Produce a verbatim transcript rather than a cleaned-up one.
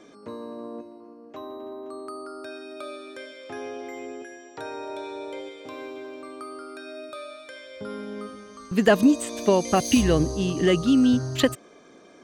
Wydawnictwo Papilon i Legimi przed